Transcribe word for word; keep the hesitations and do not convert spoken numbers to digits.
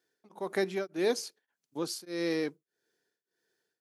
Qualquer dia desse, você